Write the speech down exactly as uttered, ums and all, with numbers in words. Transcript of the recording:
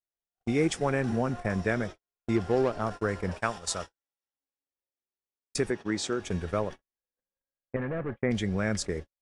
the H one N one pandemic, the Ebola outbreak, and countless others. Scientific research and development. In an ever-changing landscape,